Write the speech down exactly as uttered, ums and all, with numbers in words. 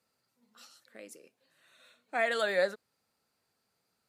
Crazy. Alright, I love you guys.